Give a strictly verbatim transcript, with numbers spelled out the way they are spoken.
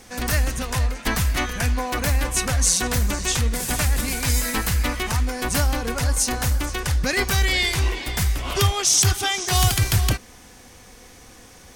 بریم بریم دوش فنگان